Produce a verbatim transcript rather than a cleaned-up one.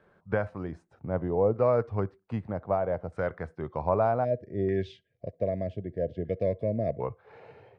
Deathlist nevű oldalt, hogy kiknek várják a szerkesztők a halálát, és hát talán második Erzsébet alkalmából.